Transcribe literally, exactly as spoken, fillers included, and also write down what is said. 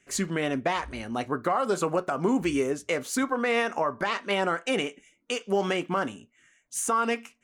Superman and Batman. Like, regardless of what the movie is, if Superman or Batman are in it, it will make money. Sonic